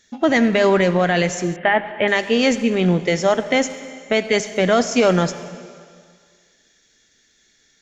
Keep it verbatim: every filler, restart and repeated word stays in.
Podem veure vora les ciutats en aquelles diminutes hortes fetes per oci o nostàlgia.